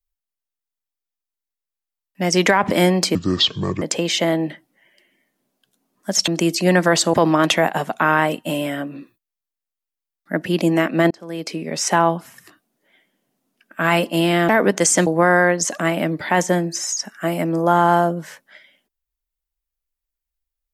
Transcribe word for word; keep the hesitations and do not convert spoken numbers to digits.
And as you drop into this meditation, let's do these universal mantra of I am. Repeating that mentally to yourself. I am. Start with the simple words. I am presence. I am love.